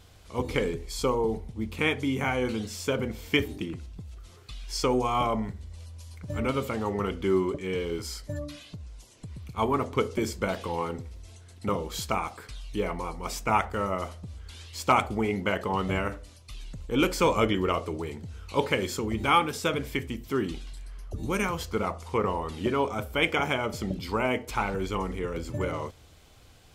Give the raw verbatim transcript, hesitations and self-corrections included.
Okay, so we can't be higher than seven fifty. So um, another thing I want to do is I want to put this back on. No, stock. Yeah, my, my stock, uh, stock wing back on there. It looks so ugly without the wing. Okay, so we down to seven fifty-three. What else did I put on? You know, I think I have some drag tires on here as well.